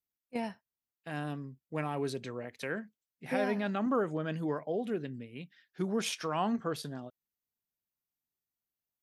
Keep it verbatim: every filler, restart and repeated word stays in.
Yeah. Um, when I was a director, having a Yeah. number of women who were older than me, who were strong personali